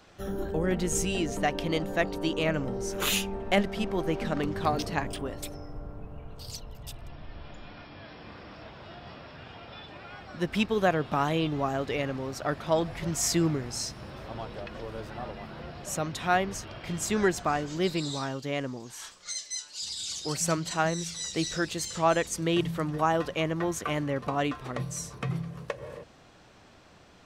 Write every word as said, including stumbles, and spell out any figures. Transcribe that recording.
or a disease that can infect the animals and people they come in contact with. The people that are buying wild animals are called consumers. Oh my God, oh, there's another one. Sometimes, consumers buy living wild animals. Or sometimes, they purchase products made from wild animals and their body parts.